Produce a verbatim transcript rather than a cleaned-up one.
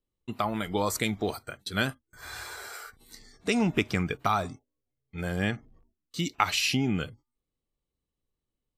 Tá um negócio que é importante, né? Tem um pequeno detalhe, né? Que a China